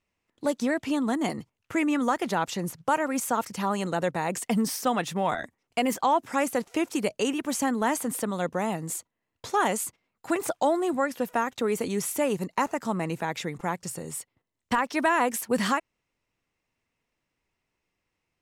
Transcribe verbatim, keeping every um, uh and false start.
Like European linen, premium luggage options, buttery soft Italian leather bags, and so much more. And is all priced at fifty to eighty percent less than similar brands. Plus, Quince only works with factories that use safe and ethical manufacturing practices. Pack your bags with high